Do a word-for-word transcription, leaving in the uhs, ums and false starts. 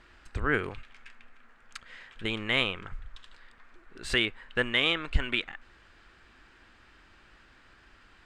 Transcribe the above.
through the name. See, the name can be